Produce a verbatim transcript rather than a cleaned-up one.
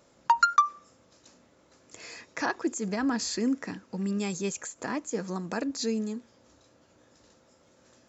как у тебя машинка у меня есть кстати в lamborghini